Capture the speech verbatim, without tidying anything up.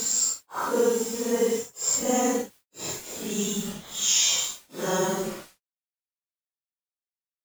Отлично.